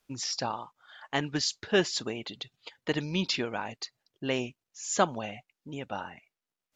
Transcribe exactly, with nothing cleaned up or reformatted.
star and was persuaded that a meteorite lay somewhere nearby.